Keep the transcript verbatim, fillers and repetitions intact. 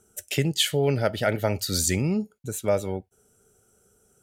Kind schon habe ich angefangen zu singen. Das war so